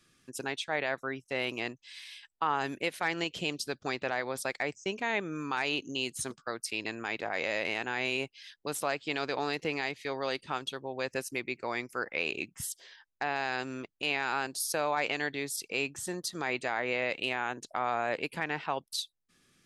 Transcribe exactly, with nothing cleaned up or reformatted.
and I tried everything. And um, it finally came to the point that I was like, I think I might need some protein in my diet. And I was like, you know, the only thing I feel really comfortable with is maybe going for eggs. Um, and so I introduced eggs into my diet, and uh, it kind of helped.